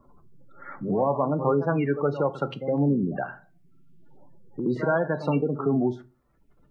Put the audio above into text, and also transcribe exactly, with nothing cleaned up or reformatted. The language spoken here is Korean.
모압 왕은 더 이상 잃을 것이 없었기 때문입니다. 이스라엘 백성들은 그 모습